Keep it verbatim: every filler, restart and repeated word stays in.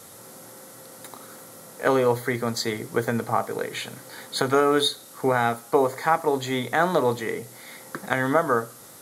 allele frequency within the population. So those who have both capital G and little g, and remember,